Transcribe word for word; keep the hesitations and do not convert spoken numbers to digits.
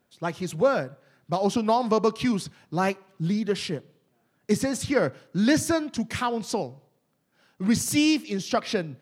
like His word, but also non-verbal cues like leadership. It says here, listen to counsel, receive instruction,